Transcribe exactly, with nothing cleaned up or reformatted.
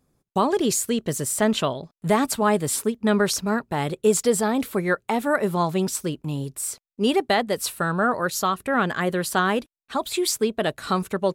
Quality sleep is essential. That's why the Sleep Number Smart Bed is designed for your ever-evolving sleep needs. Need a bed that's firmer or softer on either side? Helps you sleep at a comfortable